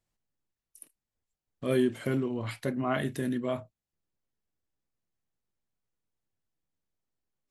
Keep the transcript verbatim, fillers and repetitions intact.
طيب حلو، هحتاج معاه ايه تاني بقى؟